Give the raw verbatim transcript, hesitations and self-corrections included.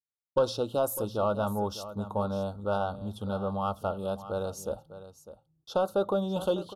با شکسته که آدم رشد میکنه و میتونه به موفقیت برسه. شاید فکر کنید این خیلی